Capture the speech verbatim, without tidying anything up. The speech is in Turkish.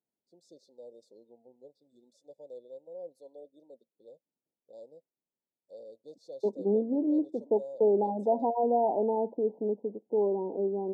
kimse için neredeyse uygun bulmuyorum. Çünkü yirmisinde falan evlenenler var. Biz onlara girmedik bile. Yani e, geç yaşta evlenenler çok şeylerde hala on altı yaşında çocuk doğuran evlenenler